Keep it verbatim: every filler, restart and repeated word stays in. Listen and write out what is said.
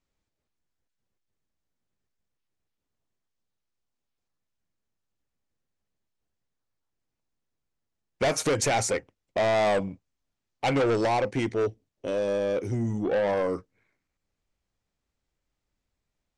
That's fantastic. Um, I know a lot of people uh, who are